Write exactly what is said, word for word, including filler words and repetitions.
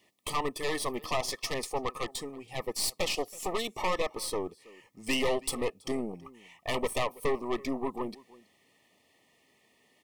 commentaries on the classic Transformer cartoon, we have a special three-part episode, The Ultimate Doom. And without further ado, we're going to